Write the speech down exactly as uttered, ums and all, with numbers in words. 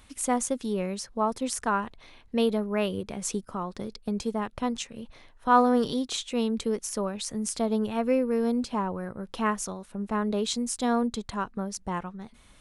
successive years, Walter Scott made a raid, as he called it, into that country, following each stream to its source and studying every ruined tower or castle from foundation stone to topmost battlement.